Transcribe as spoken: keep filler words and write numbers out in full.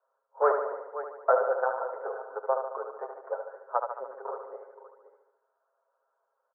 ꯍꯣꯏ, ꯑꯗꯨꯒ ꯅꯍꯥꯛꯀꯤꯗꯣ ꯂꯨꯄꯥ ꯀꯨꯟꯗꯒꯤꯒ ꯍꯥꯞꯆꯤꯟꯕꯤꯔꯛꯑꯣꯅꯦ꯫